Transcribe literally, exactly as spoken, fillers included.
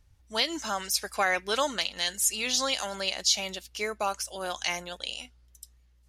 Wind pumps require little maintenance, usually only a change of gearbox oil annually.